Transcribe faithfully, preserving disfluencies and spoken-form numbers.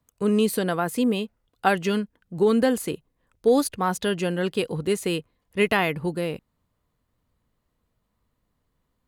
انیس سو نواسی میں ارجن گوندل سے پوسٹ ماسٹر جنرل کے عہدے سے ریٹائرڈ ہو گئے ۔